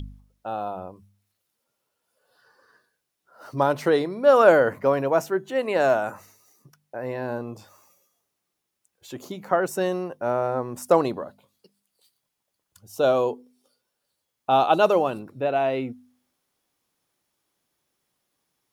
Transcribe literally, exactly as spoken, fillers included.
Um, Montre Miller going to West Virginia. And Shaquille Carson, um, Stony Brook. So uh, another one that I